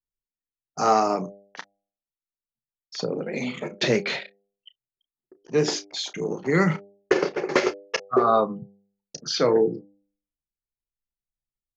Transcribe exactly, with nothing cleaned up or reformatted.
Um, so let me take this stool here. Um, so